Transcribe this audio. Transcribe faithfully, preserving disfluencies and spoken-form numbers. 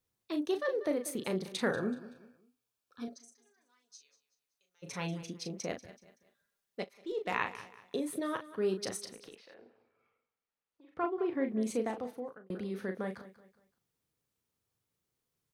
And given that it's the end of term, I'm just going to remind you, in my tiny teaching tip, that feedback is not grade justification. You've probably heard me say that before, or maybe you've heard my